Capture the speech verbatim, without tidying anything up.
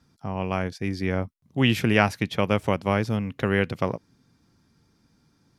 our lives easier. We usually ask each other for advice on career development.